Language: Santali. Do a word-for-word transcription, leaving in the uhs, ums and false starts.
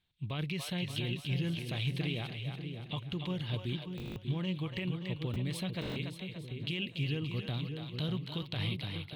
ᱵᱟᱨᱜᱮᱥᱟᱭ ᱜᱮᱞ ᱤᱨᱟᱹᱞ ᱥᱟᱹᱦᱤᱛ ᱨᱮᱭᱟᱜ ᱚᱠᱴᱳᱵᱚᱨ ᱦᱟᱹᱵᱤᱡ ᱢᱚᱬᱮ ᱜᱚᱴᱮᱱ ᱦᱚᱯᱚᱱ ᱢᱮᱥᱟ ᱠᱟᱛᱮ ᱜᱮᱞ ᱤᱨᱟᱹᱞ ᱜᱚᱴᱟᱝ ᱛᱟᱹᱨᱩᱵ ᱠᱚ ᱛᱟᱦᱮᱸ ᱠᱟᱱᱟ।